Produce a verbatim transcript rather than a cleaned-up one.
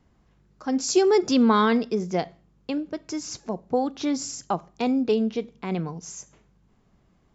Consumer demand is the impetus for poachers of endangered animals.